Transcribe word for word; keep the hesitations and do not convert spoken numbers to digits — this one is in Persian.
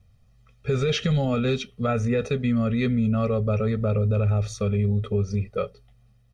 پزشک معالج وضعیت بیماری مینا را برای برادر هفت سالهی او توضیح داد.